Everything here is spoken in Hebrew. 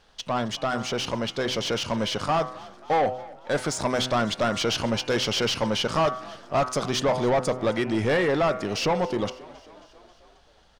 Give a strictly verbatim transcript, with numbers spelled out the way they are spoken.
שתיים שתיים שש חמש תשע שש חמש אחת או אפס חמש שתיים שתיים שש חמש תשע שש חמש אחת. רק צריך לשלוח לי וואטסאפ, להגיד לי, היי אלעד, תרשום אותי לש...